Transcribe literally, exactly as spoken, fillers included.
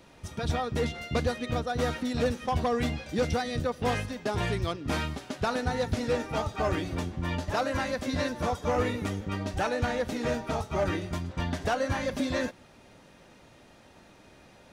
Special dish, but just because I am feeling fuckery, you're trying to force the damn thing on me. Darling, are you feeling fuckery? Darling, are you feeling fuckery? Darling, are you feeling fuckery? Darling, are you feeling